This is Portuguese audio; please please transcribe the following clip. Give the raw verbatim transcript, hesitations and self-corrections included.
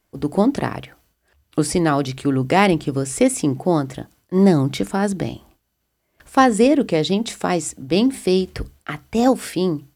ou do contrário, o sinal de que o lugar em que você se encontra não te faz bem. Fazer o que a gente faz bem feito até o fim